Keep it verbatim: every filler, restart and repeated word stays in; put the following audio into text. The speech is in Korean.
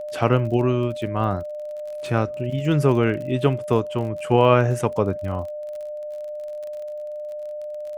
잘은 모르지만 제가 좀 이준석을 예전부터 좀 좋아했었거든요.